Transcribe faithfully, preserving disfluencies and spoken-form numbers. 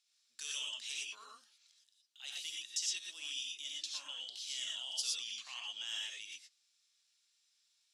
good on paper. I think that typically internal can also be problematic